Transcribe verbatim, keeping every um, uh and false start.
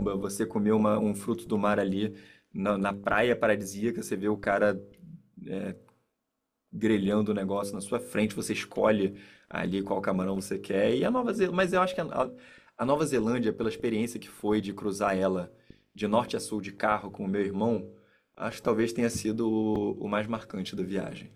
você comer uma, um fruto do mar ali na, na praia paradisíaca, você vê o cara é, grelhando o negócio na sua frente, você escolhe ali qual camarão você quer. E a Nova Zelândia, mas eu acho que a, a Nova Zelândia, pela experiência que foi de cruzar ela de norte a sul de carro com o meu irmão, acho que talvez tenha sido o, o mais marcante da viagem.